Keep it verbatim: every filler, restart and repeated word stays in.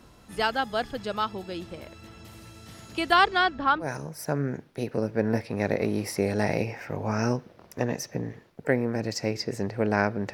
ज्यादा बर्फ जमा हो गई है। केदारनाथ धाम Well, some people have been looking at it at U C L A for a while, and it's been bringing meditators into a lab and